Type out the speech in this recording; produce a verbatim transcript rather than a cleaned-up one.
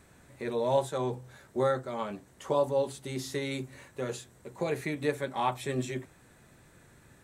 It'll also work on twelve volts D C. There's quite a few different options. You